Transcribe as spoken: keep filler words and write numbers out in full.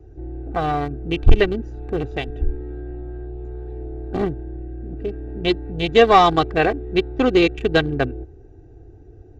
Uh, Nikhila means present. Okay. Nijawamakara Vitrudekshu Dandam.